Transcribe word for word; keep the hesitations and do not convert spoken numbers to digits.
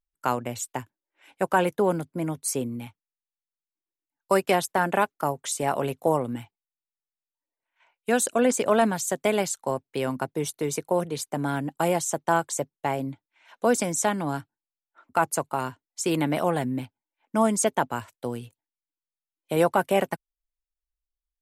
rakkaudesta, joka oli tuonut minut sinne. Oikeastaan rakkauksia oli kolme. Jos olisi olemassa teleskooppi, jonka pystyisi kohdistamaan ajassa taaksepäin, voisin sanoa, katsokaa, siinä me olemme, noin se tapahtui. Ja joka kerta